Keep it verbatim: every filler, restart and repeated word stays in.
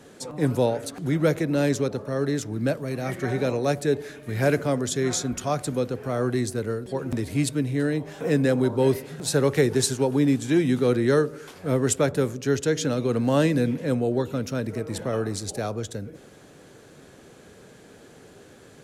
involved. We recognize what the priority is. We met right after he got elected. We had a conversation, talked about the priorities that are important that he's been hearing, and then we both said, okay, this is what we need to do. You go to your uh, respective jurisdiction, I'll go to mine, and, and we'll work on trying to get these priorities established. And